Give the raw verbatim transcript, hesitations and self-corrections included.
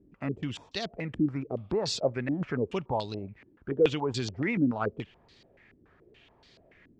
and to step into the abyss of the National Football League because it was his dream in life to